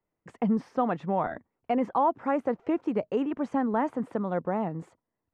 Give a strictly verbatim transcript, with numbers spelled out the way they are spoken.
and so much more. And is all priced at fifty to eighty percent less than similar brands.